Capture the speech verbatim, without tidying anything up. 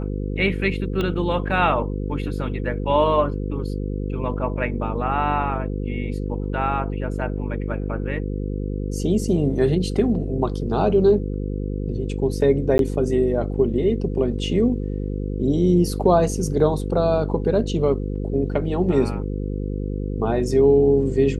E a infraestrutura do local, construção de depósitos, de um local para embalar, de exportar, tu já sabe como é que vai fazer? Sim, sim, a gente tem um, um maquinário, né? A gente consegue daí fazer a colheita, o plantio e escoar esses grãos para a cooperativa com o caminhão mesmo. Ah, Mas eu vejo